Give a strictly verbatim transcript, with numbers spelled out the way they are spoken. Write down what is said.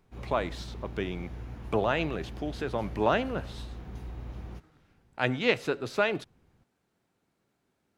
place of being blameless. Paul says, I'm blameless. And yet, at the same time,